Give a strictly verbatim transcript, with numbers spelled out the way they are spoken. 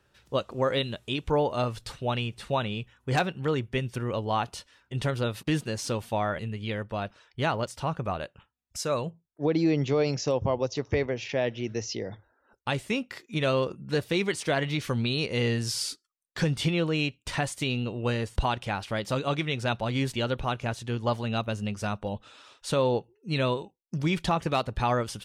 Look, we're in April of twenty twenty. We haven't really been through a lot in terms of business so far in the year, but yeah, let's talk about it. So, what are you enjoying so far? What's your favorite strategy this year? I think, you know, the favorite strategy for me is continually testing with podcasts, right? So I'll, I'll give you an example. I'll use the other podcast to do Leveling Up as an example. So, you know, we've talked about the power of